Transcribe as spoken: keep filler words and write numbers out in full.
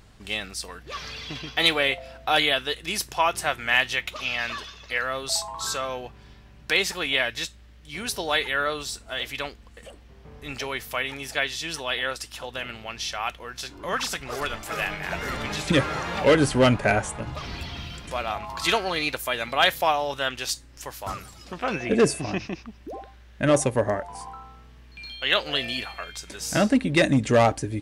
Again, sword. Anyway, uh, yeah, the, these pots have magic and arrows, so basically, yeah, just use the light arrows uh, if you don't enjoy fighting these guys. Just use the light arrows to kill them in one shot, or just or just ignore them for that matter. You can just yeah, or just run past them. But um, because you don't really need to fight them. But I fought all of them just for fun. For funsies. It is fun, and also for hearts. But you don't really need hearts at this. I don't think you get any drops if you